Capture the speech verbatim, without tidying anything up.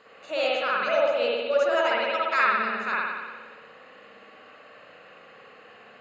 เคค่ะไม่โอเคอีโวเชอร์อะไรไม่ต้องการมันค่ะ